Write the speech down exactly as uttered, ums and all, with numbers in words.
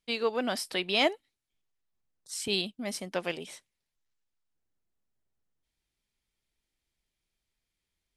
Digo, bueno, ¿estoy bien? Sí, me siento feliz.